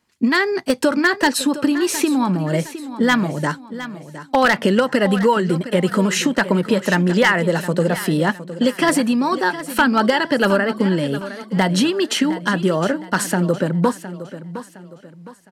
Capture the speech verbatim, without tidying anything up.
Nan è tornata al suo primissimo amore, la moda. Ora che l'opera di Goldin è riconosciuta come pietra miliare della fotografia, le case di moda fanno a gara per lavorare con lei, da Jimmy Choo a Dior, passando per Boss.